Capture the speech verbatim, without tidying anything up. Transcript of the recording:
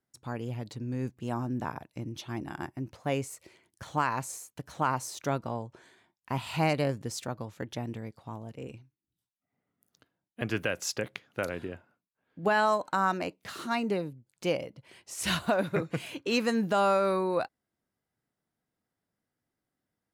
Party had to move beyond that in China and place class, the class struggle, ahead of the struggle for gender equality. And did that stick, that idea? Well, um, it kind of did. So even though